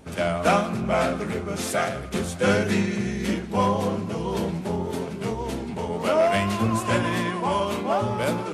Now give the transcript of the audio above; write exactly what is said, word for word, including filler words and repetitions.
Down, down by the riverside, it's steady, it won't no more, no more. Well, it ain't steady, it won't more.